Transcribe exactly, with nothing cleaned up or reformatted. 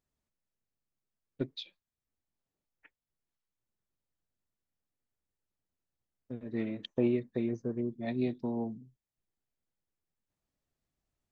अच्छा। अरे सही है, सही है, जरूर यार ये तो।